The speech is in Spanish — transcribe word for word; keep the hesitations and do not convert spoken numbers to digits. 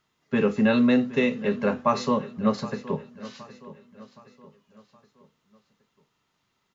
pero finalmente el traspaso no se efectuó.